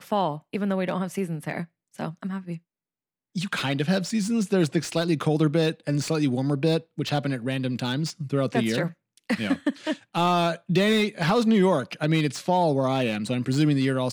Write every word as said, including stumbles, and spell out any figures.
fall, even though we don't have seasons here. So I'm happy. You kind of have seasons. There's the slightly colder bit and the slightly warmer bit, which happen at random times throughout the That's year. True. Yeah. Uh, Danny, how's New York? I mean, it's fall where I am, so I'm presuming that you're also